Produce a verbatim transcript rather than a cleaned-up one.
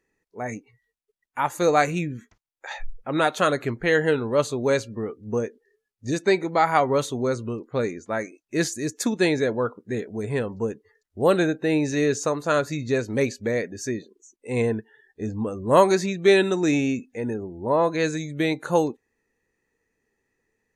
like, I feel like he, I'm not trying to compare him to Russell Westbrook, but just think about how Russell Westbrook plays. Like, it's it's two things that work with him, but one of the things is sometimes he just makes bad decisions. And as long as he's been in the league and as long as he's been coached,